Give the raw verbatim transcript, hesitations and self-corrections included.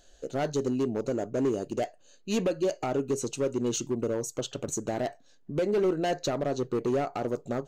ರಾಜ್ಯದಲ್ಲಿ ಮೊದಲ ಬಲಿಯಾಗಿದೆ. ಈ ಬಗ್ಗೆ ಆರೋಗ್ಯ ಸಚಿವ ದಿನೇಶ್ ಗುಂಡೂರಾವ್ ಸ್ಪಷ್ಟಪಡಿಸಿದ್ದಾರೆ. ಬೆಂಗಳೂರಿನ ಚಾಮರಾಜಪೇಟೆಯ ಅರವತ್ನಾಲ್ಕು